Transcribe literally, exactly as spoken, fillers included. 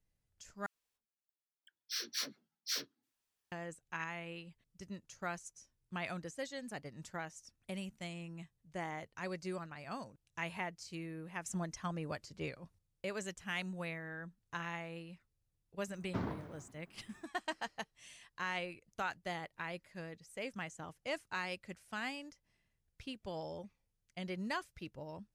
because I didn't trust my own decisions. I didn't trust anything that I would do on my own. I had to have someone tell me what to do. It was a time where I wasn't being realistic. I thought that I could save myself if I could find people and enough people